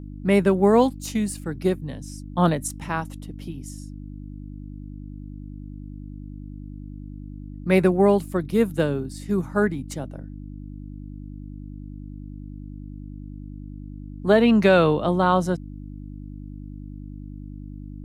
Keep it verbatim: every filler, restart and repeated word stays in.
May the world choose forgiveness on its path to peace. May the world forgive those who hurt each other. Letting go allows us